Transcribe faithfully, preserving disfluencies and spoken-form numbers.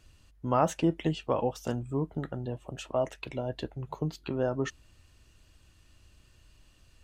Maßgeblich war auch sein Wirken an der von Schwarz geleiteten Kunstgewerbeschule.